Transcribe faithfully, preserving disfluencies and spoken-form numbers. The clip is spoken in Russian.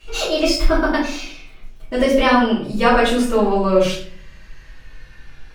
Или что? Ну, то есть прям я почувствовала, что